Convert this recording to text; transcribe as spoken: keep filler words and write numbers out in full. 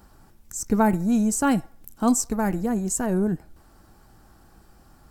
Skvelje i seg. Han skvelja i seg øl.